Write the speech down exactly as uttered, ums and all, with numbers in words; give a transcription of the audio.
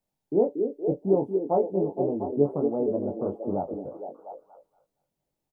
it, it feels frightening in a different way than the first two episodes.